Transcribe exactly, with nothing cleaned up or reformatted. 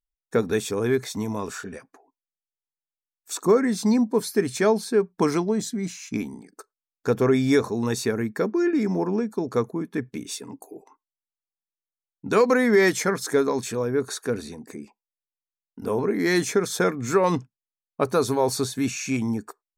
когда человек снимал шляпу. Вскоре с ним повстречался пожилой священник, который ехал на серой кобыле и мурлыкал какую-то песенку. «Добрый вечер», — сказал человек с корзинкой. «Добрый вечер, сэр Джон», — отозвался священник.